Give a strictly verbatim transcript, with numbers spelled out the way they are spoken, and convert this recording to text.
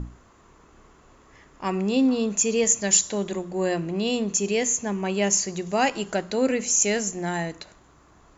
А мне не интересно, что другое, мне интересна моя судьба и который все знают.